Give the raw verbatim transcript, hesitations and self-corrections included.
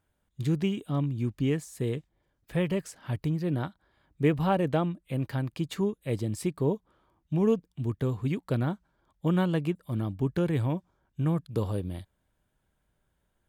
ᱡᱩᱫᱤ ᱟᱢ ᱤᱭᱩᱯᱤᱮᱥ ᱥᱮ ᱯᱷᱮᱰᱮᱠᱥ ᱦᱟᱹᱴᱤᱧ ᱨᱮᱱᱟᱜ ᱵᱮᱵᱷᱟᱨ ᱮᱫᱟᱢ, ᱮᱱᱠᱷᱟᱱ ᱠᱤᱪᱷᱩ ᱮᱡᱮᱱᱥᱤ ᱠᱚ ᱢᱩᱲᱩᱫ ᱵᱩᱴᱟᱹ ᱦᱩᱭᱩᱜ ᱠᱟᱱᱟ ᱾ ᱚᱱᱟ ᱞᱟᱹᱜᱤᱫ ᱚᱱᱟ ᱵᱩᱴᱟᱹ ᱨᱮᱦᱚᱸ ᱱᱳᱴ ᱫᱚᱦᱚᱭ ᱢᱮ ᱾